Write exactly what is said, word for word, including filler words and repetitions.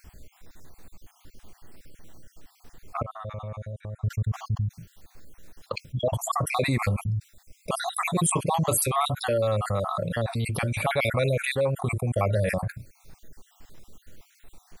مؤخرا قريبا أحمد سلطان بس بعد يعني كان في حاجة عملها كده ممكن يكون بعدها يعني.